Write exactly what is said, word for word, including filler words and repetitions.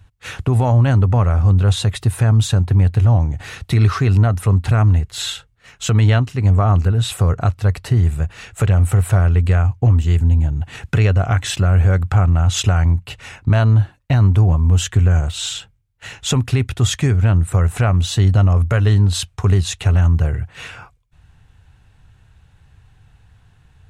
Då var hon ändå bara hundrasextiofem centimeter lång, till skillnad från Tramnitz, som egentligen var alldeles för attraktiv för den förfärliga omgivningen. Breda axlar, hög panna, slank, men ändå muskulös. Som klippt och skuren för framsidan av Berlins poliskalender.